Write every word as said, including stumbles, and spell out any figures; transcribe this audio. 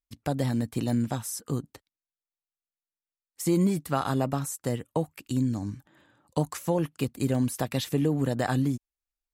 slipade henne till en vass udd. Zenit var alabaster och innon, och folket i de stackars förlorade ali